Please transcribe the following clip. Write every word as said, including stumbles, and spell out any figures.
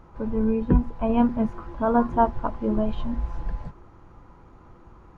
For the region's A M Escutalata populations.